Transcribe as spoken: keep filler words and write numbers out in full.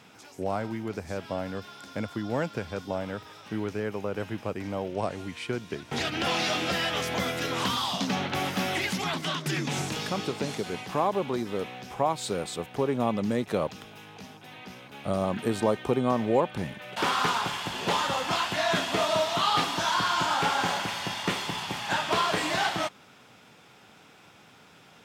why we were the headliner, and if we weren't the headliner, we were there to let everybody know why we should be. You know your man is working hard. He's worth the deuce. Come to think of it, probably the process of putting on the makeup um, is like putting on war paint.